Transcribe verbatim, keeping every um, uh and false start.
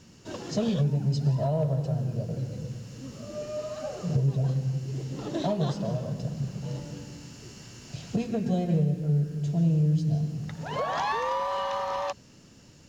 Saya juga we spend all of our time together. Almost all of our time. We've been playing together for twenty years now.